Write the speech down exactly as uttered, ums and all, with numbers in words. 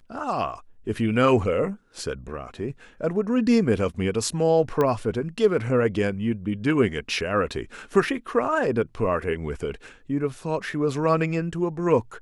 "Ah, if you know her," said Bratti, "and would redeem it of me at a small profit, and give it her again, you'd be doing it charity, for she cried at parting with it. You'd have thought she was running into a brook,